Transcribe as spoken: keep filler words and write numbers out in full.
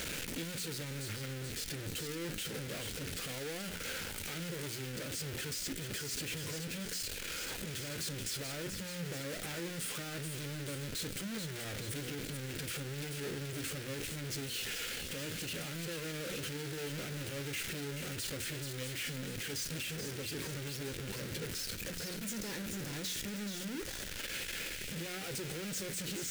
im Zusammenhang mit dem Tod und auch der Trauer andere sind als im, Christi im christlichen Kontext, und weil zum Zweiten bei allen Fragen, die man damit zu tun haben, wie geht man mit der Familie um, wie verhält man sich, deutlich andere Regeln eine Rolle spielen als bei vielen Menschen im christlichen oder säkularisierten Kontext. Könnten Sie da einige Beispiele nennen? Ja, also grundsätzlich ist